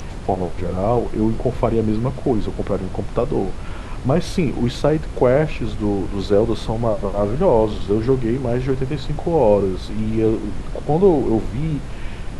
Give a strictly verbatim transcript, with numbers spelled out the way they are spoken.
de forma geral, eu faria a mesma coisa, eu compraria um computador. Mas sim, os side quests do, do Zelda são maravilhosos. Eu joguei mais de oitenta e cinco horas e eu, quando eu vi